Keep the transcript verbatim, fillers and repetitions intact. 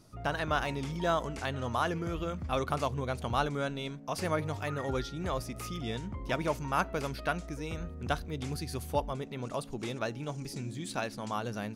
Dann einmal eine lila und eine normale Möhre. Aber du kannst auch nur ganz normale Möhren nehmen. Außerdem habe ich noch eine Aubergine aus Sizilien. Die habe ich auf dem Markt bei so einem Stand gesehen und dachte mir, die muss ich sofort mal mitnehmen und ausprobieren, weil die noch ein bisschen süßer als normale sein